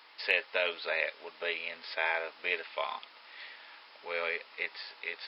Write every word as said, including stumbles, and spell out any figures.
set those at would be inside of Bitafont. Well, it's it's